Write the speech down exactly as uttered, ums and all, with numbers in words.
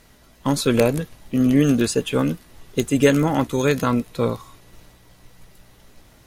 Encelade, une lune de Saturne, est également entourée d'un tore.